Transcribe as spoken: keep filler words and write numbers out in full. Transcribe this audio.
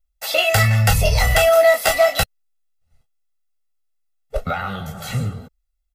Se la figura se la... Round two.